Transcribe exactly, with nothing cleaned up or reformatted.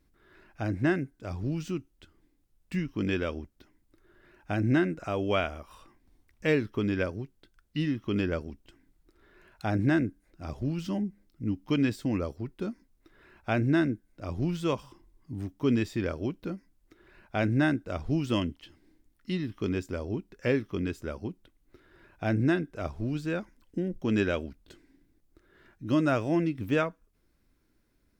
Annant a houzout, tu connais la route. Annant a war, elle connaît la route, il connaît la route. Annant a houzom, nous connaissons la route. Annant a houzor, vous connaissez la route. Annant a houzonch, ils connaissent la route, elles connaissent la route. Annant a houzer, on connaît la route. Gant a rannig verbe